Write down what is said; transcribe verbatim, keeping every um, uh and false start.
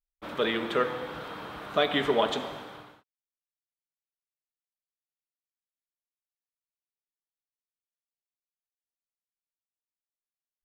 video tour. Thank you for watching.